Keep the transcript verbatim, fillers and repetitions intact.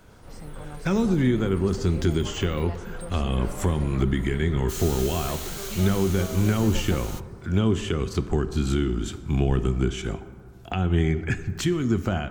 Now, those of you that have listened to this show uh, from the beginning or for a while know that no show, no show supports zoos more than this show. I mean, chewing the fat